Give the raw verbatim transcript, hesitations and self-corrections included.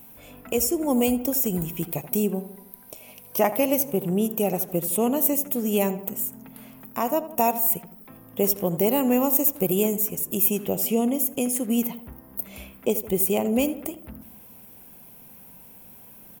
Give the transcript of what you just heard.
Es un momento significativo, ya que les permite a las personas estudiantes adaptarse, responder a nuevas experiencias y situaciones en su vida, especialmente